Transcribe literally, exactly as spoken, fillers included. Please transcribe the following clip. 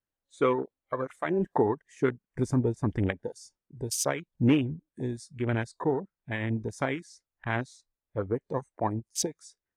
So our final code should resemble something like this. The site name is given as core and the size has a width of zero point six